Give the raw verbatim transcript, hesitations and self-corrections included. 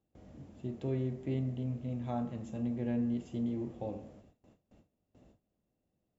Sitoh Yih Pin Lee King Han and Sandrasegaran Sidney Woodhull